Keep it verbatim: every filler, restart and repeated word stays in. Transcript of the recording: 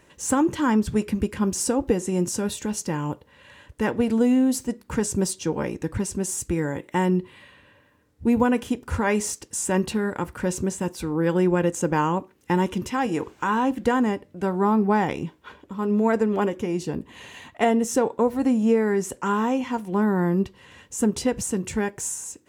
Sometimes we can become so busy and so stressed out that we lose the Christmas joy, the Christmas spirit. And we want to keep Christ center of Christmas. That's really what it's about. And I can tell you, I've done it the wrong way on more than one occasion. And so over the years, I have learned some tips and tricks